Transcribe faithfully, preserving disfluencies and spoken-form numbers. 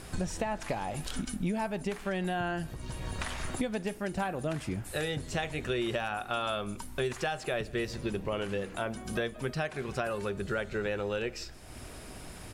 the stats guy. You have a different, uh, you have a different title, don't you? I mean, technically, yeah. Um, I mean, the stats guy is basically the brunt of it. I'm, the, my technical title is like the director of analytics.